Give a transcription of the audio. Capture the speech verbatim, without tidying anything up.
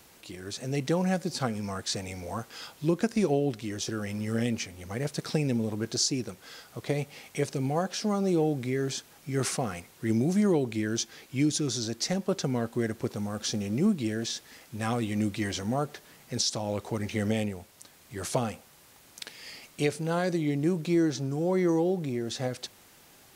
gears, and they don't have the tongue marks anymore, look at the old gears that are in your engine. You might have to clean them a little bit to see them. Okay? If the marks are on the old gears, you're fine. Remove your old gears, use those as a template to mark where to put the marks in your new gears. Now your new gears are marked, install according to your manual. You're fine. If neither your new gears nor your old gears have